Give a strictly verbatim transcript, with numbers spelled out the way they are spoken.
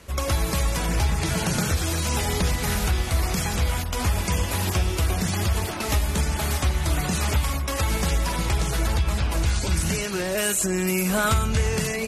Uns gehen wir essen in die Hand.